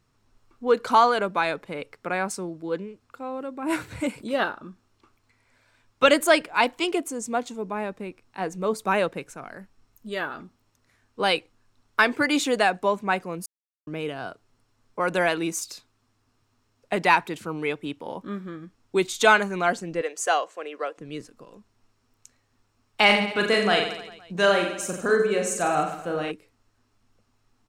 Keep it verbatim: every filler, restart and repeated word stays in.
would call it a biopic, but I also wouldn't call it a biopic. Yeah. But it's like, I think it's as much of a biopic as most biopics are. Yeah. Like, I'm pretty sure that both Michael and Sue are made up. Or they're at least adapted from real people. Mm-hmm. Which Jonathan Larson did himself when he wrote the musical. And, but then, like, the, like, Superbia stuff, the, like,